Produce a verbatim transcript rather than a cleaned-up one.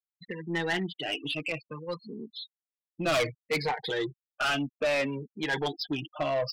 there was no end date, which I guess there wasn't. No, exactly. And then, you know, once we'd passed